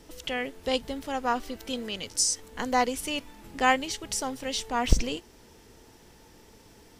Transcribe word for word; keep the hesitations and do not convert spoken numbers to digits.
After, bake them for about fifteen minutes. And that is it. Garnish with some fresh parsley.